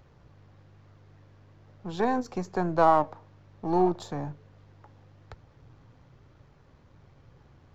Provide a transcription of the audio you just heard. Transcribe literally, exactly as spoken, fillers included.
женский стендап лучшее